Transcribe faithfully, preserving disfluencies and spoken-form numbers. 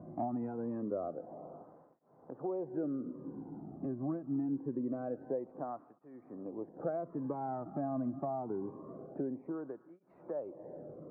on the other end of it. This wisdom is written into the United States Constitution. It was crafted by our founding fathers to ensure that each state